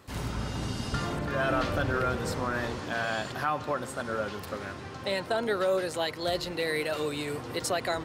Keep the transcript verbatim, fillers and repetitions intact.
We're out on Thunder Road this morning. Uh, how important is Thunder Road to the program? And Thunder Road is like legendary to O U. It's like our